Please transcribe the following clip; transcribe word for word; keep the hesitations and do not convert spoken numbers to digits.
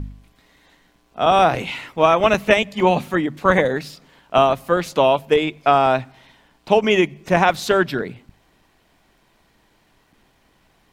Uh, well, I want to thank you all for your prayers. Uh, first off, they uh, told me to, to have surgery.